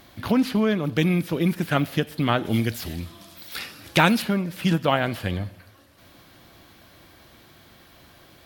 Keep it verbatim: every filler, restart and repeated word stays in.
Grundschulen und bin so insgesamt vierzehn Mal umgezogen. Ganz schön viele Neuanfänge.